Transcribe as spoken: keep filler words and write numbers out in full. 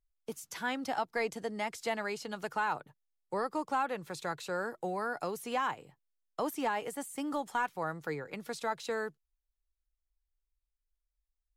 It's time to upgrade to the next generation of the cloud. Oracle Cloud Infrastructure, or O C I. O C I is a single platform for your infrastructure,